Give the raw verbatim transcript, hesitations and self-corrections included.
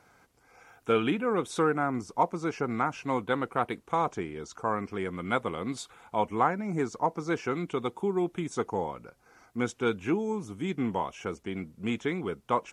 The leader of Suriname's opposition National Democratic Party is currently in the Netherlands, outlining his opposition to the Kourou Peace Accord. Mister Jules Wiedenbosch has been meeting with Dutch